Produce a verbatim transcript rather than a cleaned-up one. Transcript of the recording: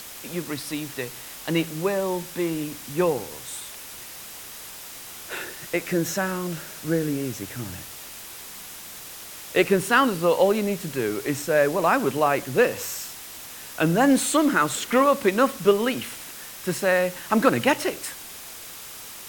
You've received it, and it will be yours. It can sound really easy, can't it? It can sound as though all you need to do is say, well, I would like this, and then somehow screw up enough belief to say, I'm going to get it.